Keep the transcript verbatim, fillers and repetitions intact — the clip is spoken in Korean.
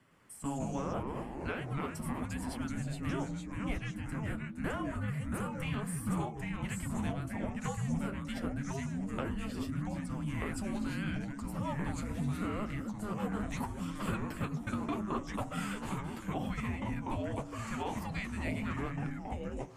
소원? 날 맞춰서 보내주시면 되는데요. 예를 들자면 나 오늘 행사 때였어 이렇게 보내면서 이렇게 보내는 티셔츠로 알려주시는 거죠. 예, 저 오늘 그 상암동에 오늘 행사 하나니고 어, 예, 예, 너 제 마음속에 있는 얘기가 그렇네요.